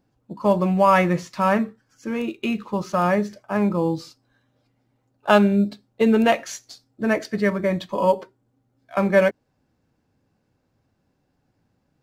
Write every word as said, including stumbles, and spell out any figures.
we'll call them Y this time, three equal sized angles. And in the next the next video we're going to put up, I'm going to